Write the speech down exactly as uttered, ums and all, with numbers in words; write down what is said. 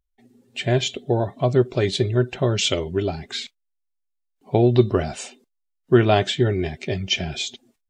chest or other place in your torso relax. Hold the breath. Relax your neck and chest.